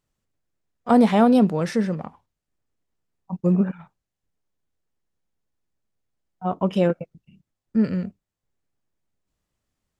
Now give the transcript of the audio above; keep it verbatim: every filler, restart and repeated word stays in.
啊，你还要念博士是吗？啊，不不，啊，OK OK，嗯嗯